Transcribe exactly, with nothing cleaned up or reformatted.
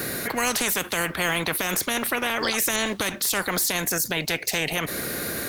World, he's a third pairing defenseman for that reason, but circumstances may dictate him